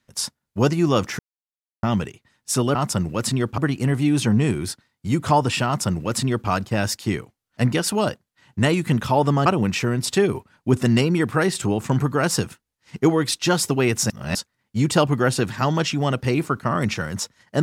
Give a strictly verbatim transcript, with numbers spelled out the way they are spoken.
Whether you love true comedy, celebrities on what's in your property interviews or news, you call the shots on what's in your podcast queue. And guess what? Now you can call them on auto insurance too with the Name Your Price tool from Progressive. It works just the way it sounds. You tell Progressive how much you want to pay for car insurance, and